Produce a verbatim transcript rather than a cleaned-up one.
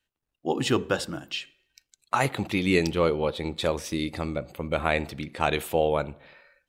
What was your best match? I completely enjoyed watching Chelsea come back from behind to beat Cardiff four one.